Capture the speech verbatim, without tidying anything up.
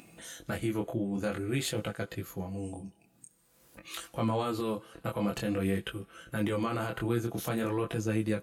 na hivyo kudhalilisha utakatifu wa Mungu kwa mawazo na kwa matendo yetu. Na ndio maana hatuwezi kufanya lolote zaidi ya